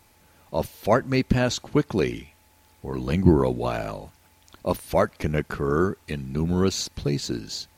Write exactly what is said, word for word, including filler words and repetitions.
A fart may pass quickly or linger a while. A fart can occur in numerous places.